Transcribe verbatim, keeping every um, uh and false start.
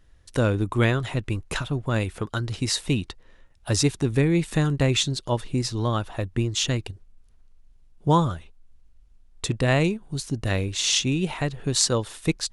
though the ground had been cut away from under his feet, as if the very foundations of his life had been shaken. Why? Today was the day she had herself fixed